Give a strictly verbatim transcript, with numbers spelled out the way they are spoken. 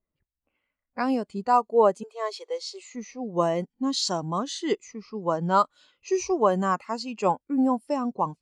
刚刚有提到过，今天要写的是叙述文。那什么是叙述文呢？叙述文啊，它是一种运用非常广